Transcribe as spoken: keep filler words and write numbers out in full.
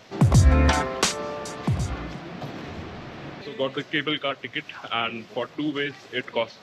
So got the cable car ticket, and for two ways it costs